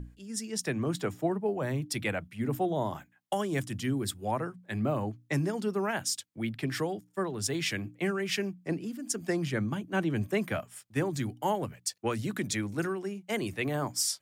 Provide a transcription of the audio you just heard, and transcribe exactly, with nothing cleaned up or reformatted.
Easiest and most affordable way to get a beautiful lawn. All you have to do is water and mow, and they'll do the rest. Weed control, fertilization, aeration, and even some things you might not even think of. They'll do all of it, while you can do literally anything else.